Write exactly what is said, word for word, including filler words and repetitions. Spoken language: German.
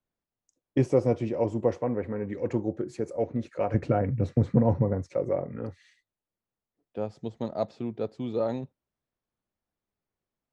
ist das natürlich auch super spannend, weil ich meine, die Otto-Gruppe ist jetzt auch nicht gerade klein. Das muss man auch mal ganz klar sagen. Ne? Das muss man absolut dazu sagen.